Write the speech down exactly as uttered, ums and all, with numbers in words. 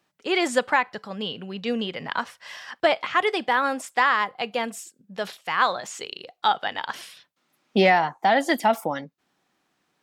it is a practical need. We do need enough. But how do they balance that against the fallacy of enough? Yeah, that is a tough one.